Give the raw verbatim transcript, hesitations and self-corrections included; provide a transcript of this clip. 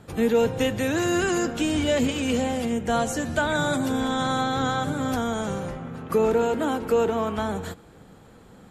रोते दिल की यही है दास्तां, कोरोना कोरोना।